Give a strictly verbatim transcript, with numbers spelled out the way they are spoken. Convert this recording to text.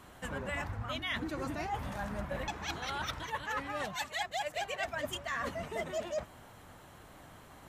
Tina. ¿Mucho gusto? Igualmente. Es que tiene pancita.